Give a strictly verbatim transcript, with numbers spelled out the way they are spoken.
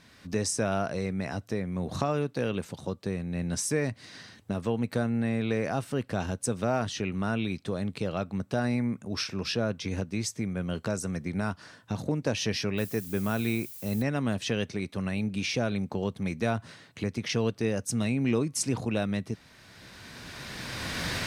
אודסה מעט מאוחר יותר, לפחות ננסה. נעבור מכאן לאפריקה. הצבא של מאלי טוען כי הרג מאתיים ושלושה ג'יהדיסטים במרכז המדינה. החונטה ששולטת במאלי איננה מאפשרת לעיתונאים גישה למקורות מידע. כלי תקשורת עצמאיים לא הצליחו לאמת את